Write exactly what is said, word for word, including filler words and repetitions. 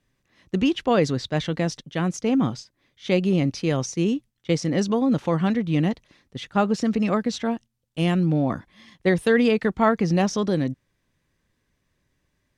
The Beach Boys with special guest John Stamos, Shaggy and T L C, Jason Isbell and the four hundred Unit, the Chicago Symphony Orchestra, and more. Their thirty-acre park is nestled in a